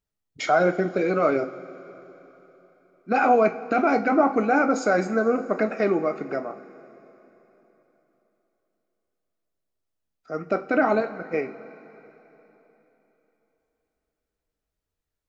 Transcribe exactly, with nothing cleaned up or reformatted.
مش عارف انت ايه رايك. لا هو تبع الجامعه كلها، بس عايزين نعمله في مكان حلو بقى في الجامعه. فانت اقترح عليا المكان.